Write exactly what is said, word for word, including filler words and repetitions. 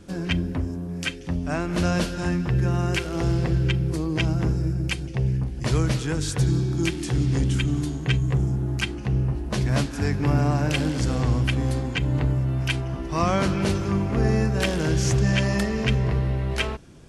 And I thank God I'm alive. You're just too good to be true. Can't take my eyes off you. Pardon the way that I stay.